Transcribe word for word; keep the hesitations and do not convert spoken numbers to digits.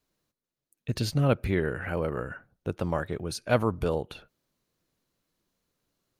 It does not appear, however, that the market was ever built.